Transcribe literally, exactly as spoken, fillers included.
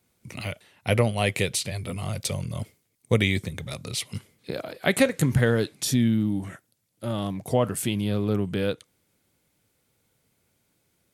I, I don't like it standing on its own, though. What do you think about this one? Yeah, I, I kind of compare it to um, Quadrophenia a little bit.